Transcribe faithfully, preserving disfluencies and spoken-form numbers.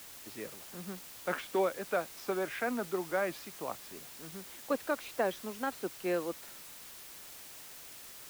зерна. Угу. Так что это совершенно другая ситуация. Угу. Кость, как считаешь, нужна все-таки вот